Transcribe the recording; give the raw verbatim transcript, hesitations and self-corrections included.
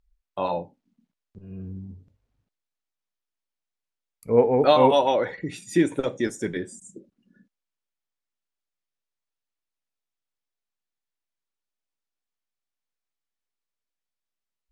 اه Mm. Oh, oh, اه oh. اه اه she's not used to this.